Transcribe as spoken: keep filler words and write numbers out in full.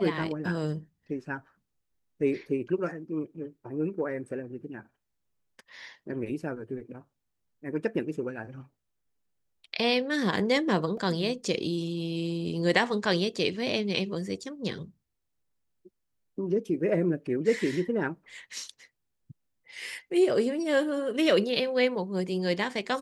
quay lại. Quay lại. Ừ. Thì sao? Thì thì lúc đó em, phản ứng của em sẽ là như thế nào? Em nghĩ sao về cái việc đó? Em có chấp nhận cái sự quay lại không? Em á hả, nếu mà vẫn còn giá trị, người đó vẫn còn giá trị với em thì em vẫn sẽ chấp nhận. Giá trị với em là kiểu giá trị như thế nào? Ví dụ giống như ví dụ như em quen một người thì người đó phải có